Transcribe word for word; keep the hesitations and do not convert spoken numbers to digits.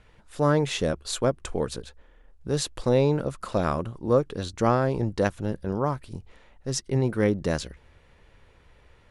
flying ship swept towards it. This plain of cloud looked as dry, indefinite, and rocky as any gray desert.